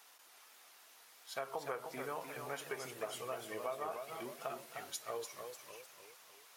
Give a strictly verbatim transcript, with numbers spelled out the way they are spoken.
Se ha convertido en una especie invasora en Nevada y Utah en Estados Unidos.